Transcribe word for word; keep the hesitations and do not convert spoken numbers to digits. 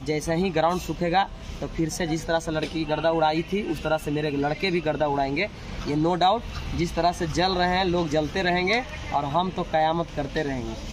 जैसे ही ग्राउंड सूखेगा तो फिर से जिस तरह से लड़की गर्दा उड़ाई थी उस तरह से मेरे लड़के भी गर्दा उड़ाएंगे, ये नो डाउट। जिस तरह से जल रहे हैं लोग जलते रहेंगे और हम तो कयामत करते रहेंगे।